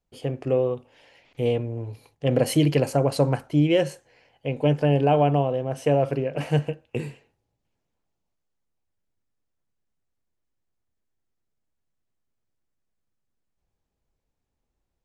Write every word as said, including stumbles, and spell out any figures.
ejemplo, em, en Brasil, que las aguas son más tibias, encuentran el agua no, demasiado fría.